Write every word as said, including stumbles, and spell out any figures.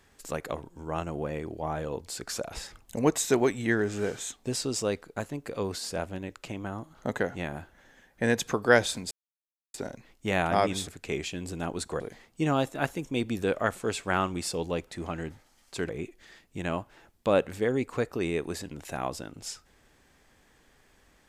it's like a runaway wild success. And what's the, what year is this? This was like, I think oh seven it came out. Okay. Yeah. And it's progressed since then. Yeah, I mean, certifications, and that was great. You know, I, th I think maybe the our first round we sold like two hundred or eight, you know, but very quickly it was in the thousands.